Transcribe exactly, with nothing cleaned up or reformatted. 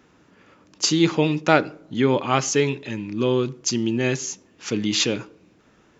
Chee Hong Tat Yeo Ah Seng and Low Jimenez Felicia